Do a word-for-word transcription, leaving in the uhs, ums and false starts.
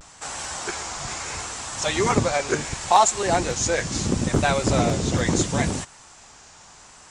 So you would have been possibly under six if that was a straight sprint.